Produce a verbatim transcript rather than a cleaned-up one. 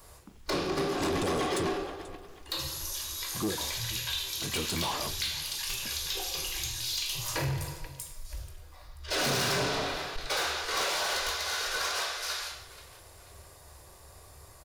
I'm done too. Good. Until tomorrow.